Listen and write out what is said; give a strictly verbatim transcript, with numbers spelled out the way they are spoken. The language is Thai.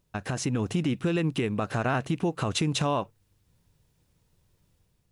คาสิโนที่ดีเพื่อเล่นเกมบาคาร่าที่พวกเขาชื่นชอบ